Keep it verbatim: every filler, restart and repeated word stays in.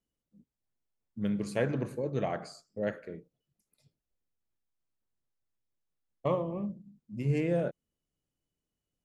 من بورسعيد لبورفؤاد والعكس رايح جاي. اه. آه. دي هي.